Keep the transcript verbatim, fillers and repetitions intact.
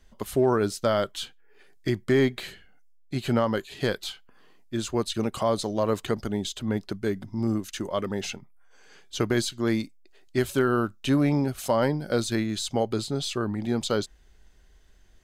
before is that a big economic hit is what's going to cause a lot of companies to make the big move to automation. So basically, if they're doing fine as a small business or a medium-sized